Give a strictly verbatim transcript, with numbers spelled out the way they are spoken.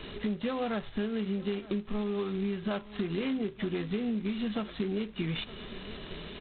Пинче вара сцена ҫинче импровизацилене тюресен виҫӗ сафсене тивӗҫ.